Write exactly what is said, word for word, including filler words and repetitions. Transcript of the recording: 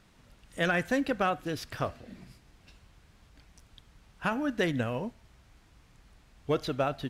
And I think about this couple. How would they know what's about to